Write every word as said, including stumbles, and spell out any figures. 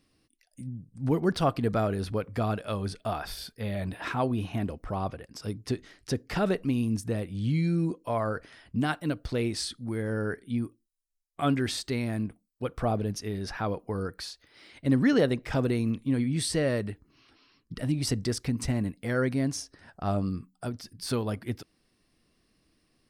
what we're talking about is what God owes us and how we handle providence. Like to, to covet means that you are not in a place where you understand what providence is, how it works. And then really, I think coveting, you know, you said, I think you said discontent and arrogance. Um, so like it's,